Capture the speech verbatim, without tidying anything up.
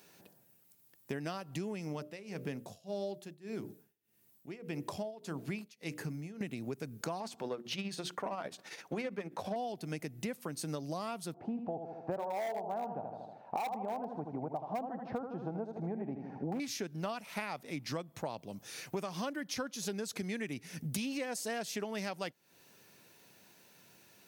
They're not doing what they have been called to do. We have been called to reach a community with the gospel of Jesus Christ. We have been called to make a difference in the lives of people that are all around us. I'll be honest with you, with a hundred churches in this community, we should not have a drug problem. With a hundred churches in this community, D S S should only have like